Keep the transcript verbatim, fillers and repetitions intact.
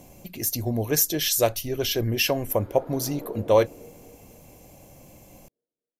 ist die humoristisch-satirische Mischung von Popmusik und deutschem